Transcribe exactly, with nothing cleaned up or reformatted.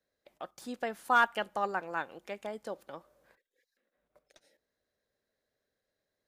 เอาที่ไปฟาดกันตอนหลังๆใกล้ๆจบเนาะ